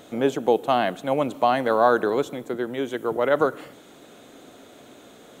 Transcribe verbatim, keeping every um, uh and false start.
miserable times. No one's buying their art or listening to their music or whatever.